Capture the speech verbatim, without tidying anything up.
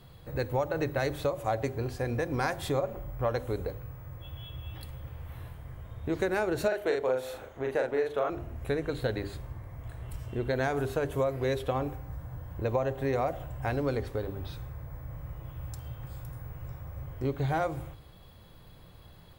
that what are the types of articles and then match your product with that. You can have research papers which are based on clinical studies. You can have research work based on laboratory or animal experiments. You can have